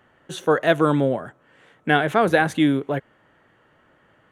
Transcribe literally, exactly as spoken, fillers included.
forevermore. Now, if I was to ask you, like,